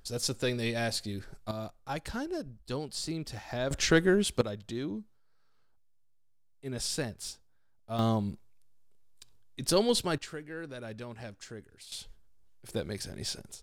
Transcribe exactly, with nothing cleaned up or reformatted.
So that's the thing they ask you. Uh, I kind of don't seem to have triggers, but I do, in a sense. Um, it's almost my trigger that I don't have triggers, if that makes any sense.